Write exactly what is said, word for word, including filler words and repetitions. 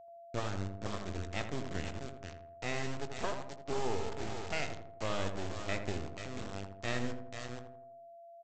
try and come up with an apple drink, and the top door is hacked by the hackers, and